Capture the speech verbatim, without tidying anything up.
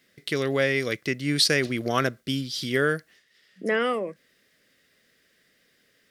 particular way? Like, did you say we want to be here? No.